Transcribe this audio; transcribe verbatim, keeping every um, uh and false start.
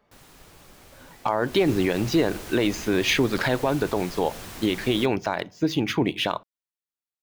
而电子元件类似数字开关的动作，也可以用在资讯处理上。